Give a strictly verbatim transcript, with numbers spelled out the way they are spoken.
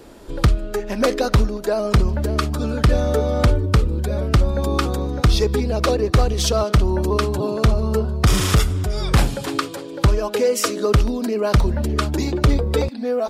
And make her cool down, no, cool down, cool down, no. Shaping a body, cut it short, oh, oh, oh. For your case, you go do miracle, big, big, big miracle.